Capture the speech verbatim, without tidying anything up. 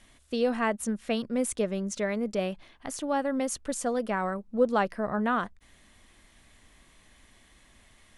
Theo had some faint misgivings during the day as to whether Miss Priscilla Gower would like her or not.